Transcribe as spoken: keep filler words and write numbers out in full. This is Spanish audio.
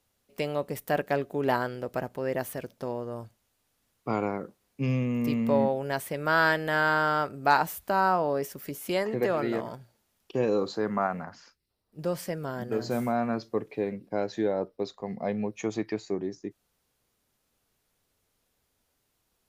tengo que estar calculando para poder hacer todo? Para... Tipo, mm, ¿una semana basta o es suficiente o creería no? que dos semanas. Dos Dos semanas. semanas porque en cada ciudad pues como hay muchos sitios turísticos.